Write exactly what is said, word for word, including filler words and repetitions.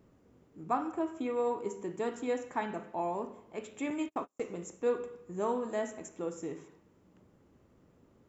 Bunker fuel is the dirtiest kind of oil, extremely toxic when spilled, though less explosive.